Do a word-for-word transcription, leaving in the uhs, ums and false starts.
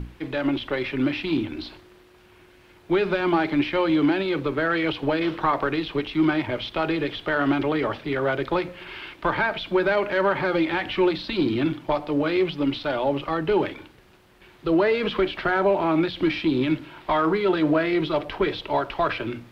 demonstration machines. With them, I can show you many of the various wave properties which you may have studied experimentally or theoretically, perhaps without ever having actually seen what the waves themselves are doing. The waves which travel on this machine are really waves of twist or torsion